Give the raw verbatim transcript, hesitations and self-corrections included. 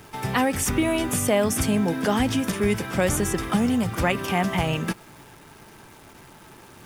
Our experienced sales team will guide you through the process of owning a great campaign.